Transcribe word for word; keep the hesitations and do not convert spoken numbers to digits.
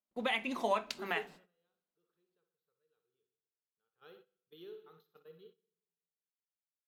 กูเป็น acting coach ทำไม